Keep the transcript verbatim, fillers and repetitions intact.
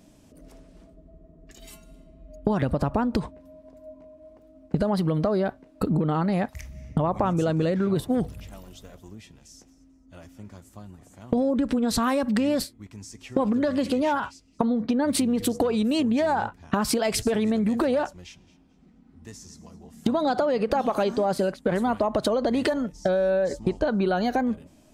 Wah, dapat apaan tuh? Kita masih belum tahu ya kegunaannya ya. Gak apa-apa, ambil-ambil aja dulu guys. Uh. Oh, dia punya sayap guys. Wah bener guys, kayaknya kemungkinan si Mitsuko ini dia hasil eksperimen juga ya. Cuma nggak tahu ya kita apakah itu hasil eksperimen atau apa. Soalnya tadi kan uh, kita bilangnya kan